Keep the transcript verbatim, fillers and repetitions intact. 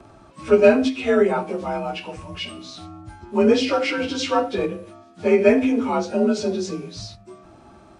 for them to carry out their biological functions. When this structure is disrupted, they then can cause illness and disease.